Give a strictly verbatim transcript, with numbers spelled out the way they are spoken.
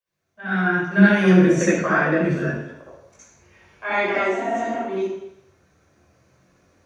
Uh, none of you have been sick by it, let me flip. Alright guys, that's it for me.